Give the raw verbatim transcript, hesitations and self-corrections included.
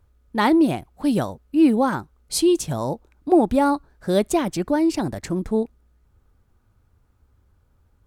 难免会有欲望、需求、目标和价值观上的冲突。